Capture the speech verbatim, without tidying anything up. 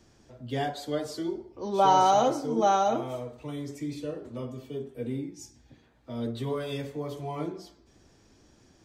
Gap sweatsuit. Love, sweatsuit, love. Uh, Plains t-shirt. Love the fit at ease. Uh, Joy Air Force Ones.